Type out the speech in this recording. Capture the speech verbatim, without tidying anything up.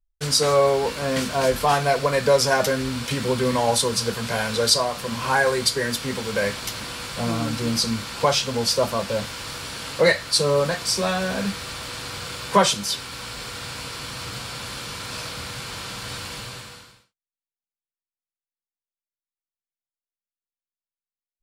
And so, and I find that when it does happen, people are doing all sorts of different patterns. I saw it from highly experienced people today, uh, doing some questionable stuff out there. Okay, so next slide. Questions.